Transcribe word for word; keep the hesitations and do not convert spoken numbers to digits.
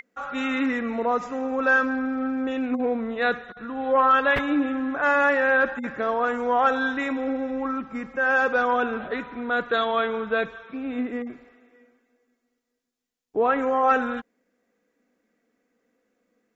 فيهم رسولا منهم يتلو عليهم آياتك ويعلمهم الكتاب والحكمة ويزكيهم ويعلمهم